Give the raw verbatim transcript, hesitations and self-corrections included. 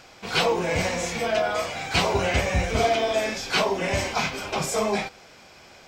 Kodak, Kodak, Flash, Kodak. I'm so